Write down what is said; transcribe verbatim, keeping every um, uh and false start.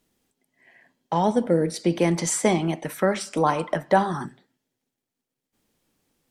All the birds begin to sing at the first light of dawn.